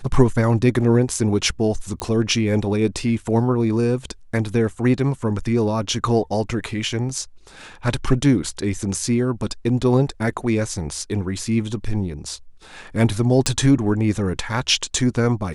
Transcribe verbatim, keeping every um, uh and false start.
the profound ignorance in which both the clergy and laity formerly lived, and their freedom from theological altercations, had produced a sincere but indolent acquiescence in received opinions, and the multitude were neither attached to them by